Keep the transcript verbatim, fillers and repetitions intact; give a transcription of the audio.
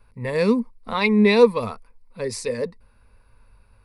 "No, I never," I said.